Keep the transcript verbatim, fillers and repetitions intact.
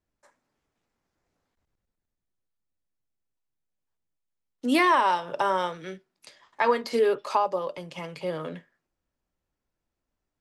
Yeah, um, I went to Cabo and Cancun.